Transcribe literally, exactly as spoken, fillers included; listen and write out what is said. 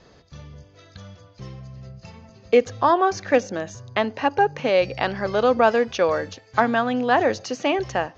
It's almost Christmas, and Peppa Pig and her little brother George are mailing letters to Santa.